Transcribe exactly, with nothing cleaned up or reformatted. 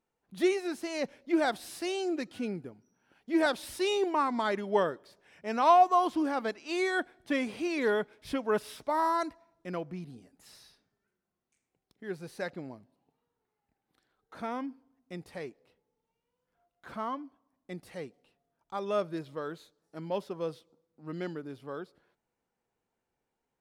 Jesus said, you have seen the kingdom. You have seen my mighty works. And all those who have an ear to hear should respond in obedience. Here's the second one. Come and take. Come and take. I love this verse, and most of us remember this verse.